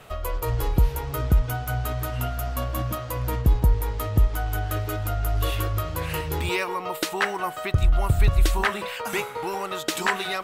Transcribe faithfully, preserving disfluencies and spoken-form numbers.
I'm a fool, I'm fifty-one fifty fully. Big boy in this dually, I'm